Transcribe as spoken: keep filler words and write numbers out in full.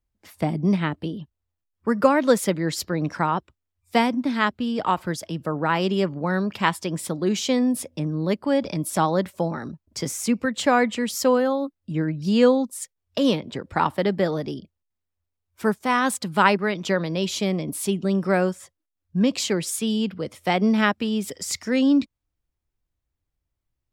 Fed and Happy. Regardless of your spring crop, Fed and Happy offers a variety of worm-casting solutions in liquid and solid form to supercharge your soil, your yields, and your profitability. For fast, vibrant germination and seedling growth, mix your seed with Fed and Happy's screened